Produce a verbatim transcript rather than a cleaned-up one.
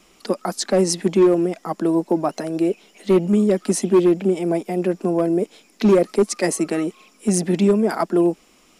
तो आज का इस वीडियो में आप लोगों को बताएंगे Redmi या किसी भी Redmi एम आई एंड्रॉइड मोबाइल में क्लियर कैच कैसे करें। इस वीडियो में आप लोगों